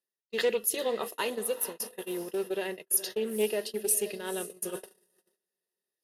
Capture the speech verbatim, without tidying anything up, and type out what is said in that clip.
Die Reduzierung auf eine Sitzungsperiode würde ein extrem negatives Signal an unsere